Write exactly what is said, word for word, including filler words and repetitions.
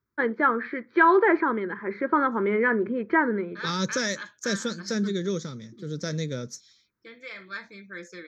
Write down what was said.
蒜酱是浇在上面的，还是放在旁边让你可以蘸的那一种啊？在在蒜蘸这个肉上面，就是在那个。跟这 Laughing for a Service